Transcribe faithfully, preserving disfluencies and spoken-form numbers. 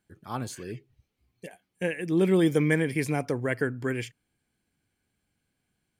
honestly. Yeah, it, literally the minute he's not the record British